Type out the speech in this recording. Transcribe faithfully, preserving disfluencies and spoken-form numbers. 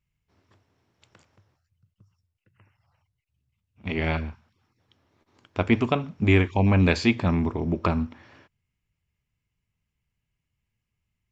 Iya, tapi itu kan direkomendasikan, Bro, bukan